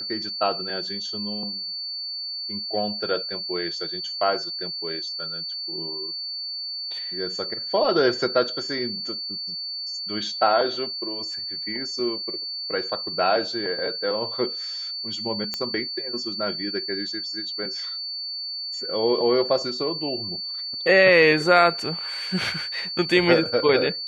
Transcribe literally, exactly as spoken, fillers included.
acreditado, né? A gente não encontra tempo extra, a gente faz o tempo extra, né? Tipo, só que é foda, você tá, tipo assim, do, do estágio pro serviço, pro, pra faculdade, é até um, uns momentos são bem tensos na vida, que a gente simplesmente... Ou, ou eu faço isso ou eu durmo. É, exato. Não tem muita escolha.